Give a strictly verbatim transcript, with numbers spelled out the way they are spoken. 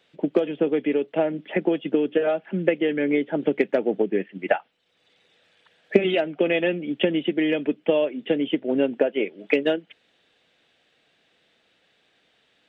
국가주석을 비롯한 최고 지도자 삼백여 명이 참석했다고 보도했습니다. 회의 안건에는 이천이십일 년부터 이천이십오 년까지 오 개년